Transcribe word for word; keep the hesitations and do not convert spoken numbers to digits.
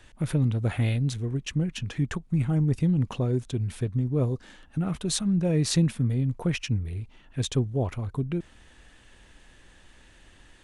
I fell into the hands of a rich merchant, who took me home with him and clothed and fed me well, and after some days sent for me and questioned me as to what I could do.